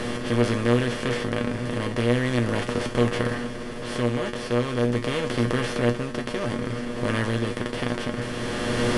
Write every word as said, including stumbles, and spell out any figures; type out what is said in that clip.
It was a notice for Fred, you know, daring and reckless poacher. So much so that the gamekeepers threatened to kill him whenever they could catch him.